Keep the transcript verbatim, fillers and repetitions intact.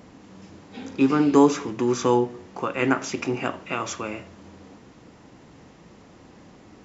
Even those who do so could end up seeking help elsewhere.